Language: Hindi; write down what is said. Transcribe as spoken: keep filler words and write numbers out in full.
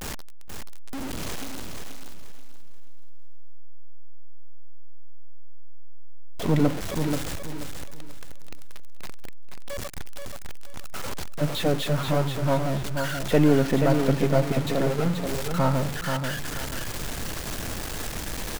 मतलब मतलब अच्छा अच्छा हाँ हाँ हाँ हाँ चलिए, वैसे बात करके काफी अच्छा लगा। हाँ हाँ हाँ हाँ